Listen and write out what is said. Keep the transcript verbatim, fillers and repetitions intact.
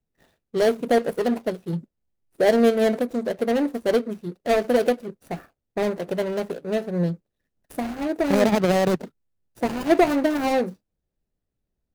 لا في ثلاث اسئله مختلفين. سالني ان هي ما كنتش متاكده منه فسالتني فيه، انا قلت لها اجابتي صح انا متاكده منها مية في المية. صححتها هي راحت غيرتها صححتها عندها عادي.